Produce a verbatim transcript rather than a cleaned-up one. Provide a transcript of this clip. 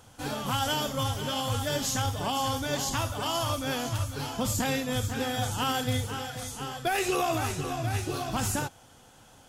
حرم رویای شبهام شبهام حسین ابن علی بگو بابا حسن